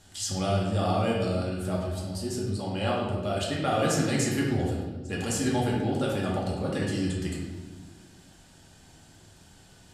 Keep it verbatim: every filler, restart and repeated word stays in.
qui sont là à dire ah ouais bah le fair play financier ça nous emmerde, on peut pas acheter. Bah ouais, c'est vrai que c'est fait pour en fait. C'est précisément fait pour, t'as fait n'importe quoi, t'as utilisé toutes tes clés.